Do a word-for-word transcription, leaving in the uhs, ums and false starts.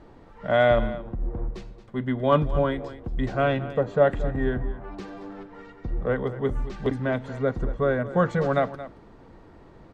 Um, we'd be one point behind Başakşehir, right, with, with, with these matches left to play. Unfortunately, we're not